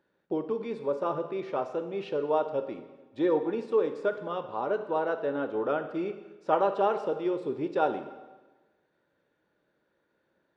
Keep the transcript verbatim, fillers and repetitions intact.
Portuguese વસાહતી શાસનની શરૂઆત હતી, જે ઓગણીસો એકસઠમાં ભારત દ્વારા તેના જોડાણથી સાડા ચાર સદીઓ સુધી ચાલી.